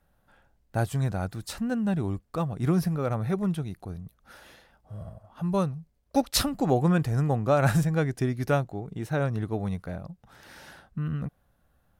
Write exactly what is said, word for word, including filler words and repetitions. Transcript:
나중에 나도 찾는 날이 올까? 막 이런 생각을 한번 해본 적이 있거든요. 어, 한번 꾹 참고 먹으면 되는 건가? 라는 생각이 들기도 하고 이 사연 읽어보니까요. 음,